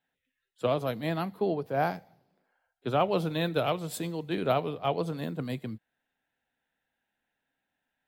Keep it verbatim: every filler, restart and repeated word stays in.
So I was like, man, I'm cool with that. Because I wasn't into, I was a single dude. I was I wasn't into making